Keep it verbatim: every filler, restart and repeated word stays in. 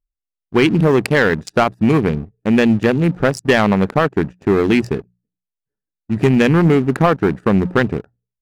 Wait until the carriage stops moving, and then gently press down on the cartridge to release it. You can then remove the cartridge from the printer.